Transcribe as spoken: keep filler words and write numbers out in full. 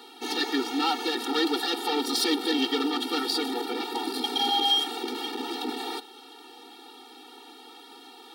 Tech is not that great with headphones. The same thing, you get a much better signal with headphones.